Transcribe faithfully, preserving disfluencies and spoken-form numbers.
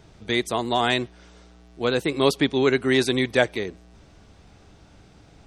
debates online what I think most people would agree is a new decade.